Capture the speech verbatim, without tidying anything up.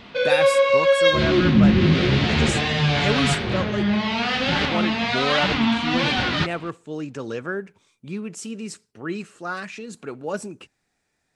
best books or whatever, but I just I always felt like I wanted more out of McEwan and I never fully delivered. You would see these brief flashes, but it wasn't